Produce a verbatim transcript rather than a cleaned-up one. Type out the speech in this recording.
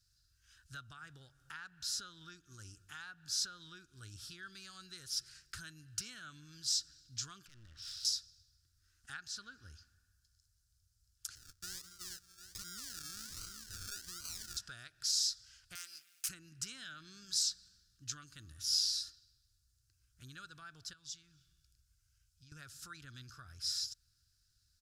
The Bible absolutely, absolutely, hear me on this, condemns drunkenness. Absolutely. Aspects and condemns drunkenness. And you know what the Bible tells you? You have freedom in Christ.